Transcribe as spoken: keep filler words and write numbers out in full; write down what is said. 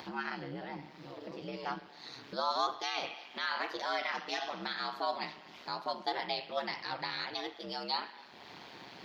hoa nữa này, các chị lên lắm. Rồi ok, nào các chị ơi, nào tiếp một mã áo phông này, áo phông rất là đẹp luôn này, áo đá nha các chị yêu nhá.